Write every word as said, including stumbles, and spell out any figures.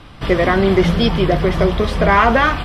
che verranno investiti da questa autostrada.